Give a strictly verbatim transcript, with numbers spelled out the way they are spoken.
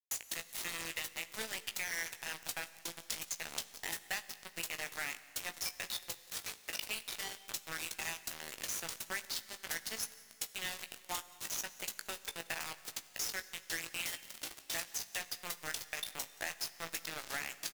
the food, and they really care um, about little details, and that's when we get it right. You have a special occasion, or you have a celebration, or just, you know, you want something cooked without a certain ingredient, that's, that's where we're special. That's where we do it right.